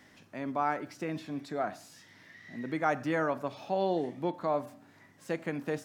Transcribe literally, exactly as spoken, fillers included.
and by extension to us. And the big idea of the whole book of Second Thessalonians